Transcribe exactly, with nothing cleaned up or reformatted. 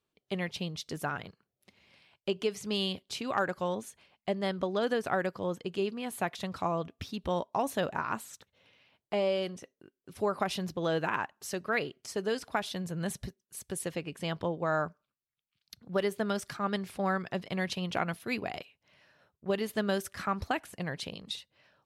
interchange design. It gives me two articles, and then below those articles, it gave me a section called People Also Asked, and four questions below that. So great. So those questions in this p- specific example were, what is the most common form of interchange on a freeway? What is the most complex interchange?